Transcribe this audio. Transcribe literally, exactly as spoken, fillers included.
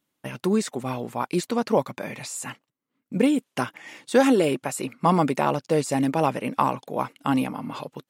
ja tuiskuvauva istuvat ruokapöydässä. Briitta, syöhän leipäsi. Mamman pitää olla töissä ennen palaverin alkua, Anja mamma hoputtaa.